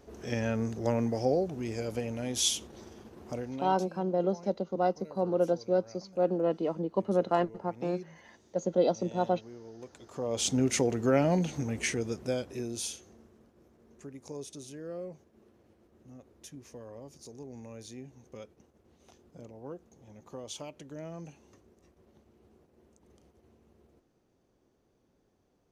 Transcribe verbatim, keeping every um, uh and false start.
And lo and behold, we have a nice fragen kann, wer Lust hätte, vorbeizukommen oder das Word zu spreaden oder die auch in die Gruppe mit reinpacken, dass wir vielleicht auch so ein paar Vers across neutral to ground, make sure that that is pretty close to zero, not too far off. It's a little noisy, but that'll work. And across hot to ground.